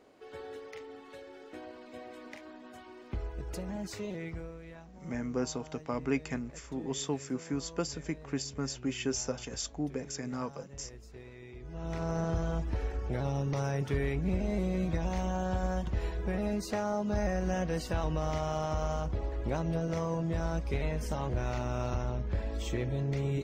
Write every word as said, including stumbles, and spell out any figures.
Members of the public can also fulfill specific Christmas wishes such as school bags and ovens.